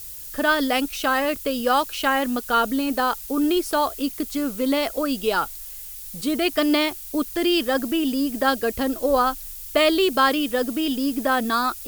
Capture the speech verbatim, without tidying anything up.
खरा लैंकशायर ते यार्कशायर मकाबलें दा उन्नी सौ इक च विलय होई गेआ, जि'दे कन्नै उत्तरी रग्बी लीग दा गठन होआ, पैह्‌ली बारी रग्बी लीग दा नांऽ